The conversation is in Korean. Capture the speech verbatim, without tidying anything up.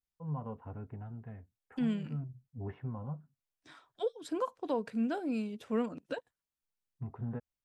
마다 다르긴 한데 음. 평균 오십만 원? 어, 생각보다 굉장히 저렴한데? 음, 근데